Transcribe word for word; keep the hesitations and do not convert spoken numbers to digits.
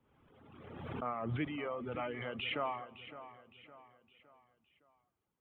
uh, video that I had shot.